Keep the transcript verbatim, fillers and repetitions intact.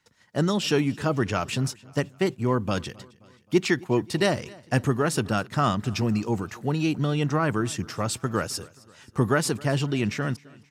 And they'll show you coverage options that fit your budget. Get your quote today at Progressive dot com to join the over twenty-eight million drivers who trust Progressive. Progressive Casualty Insurance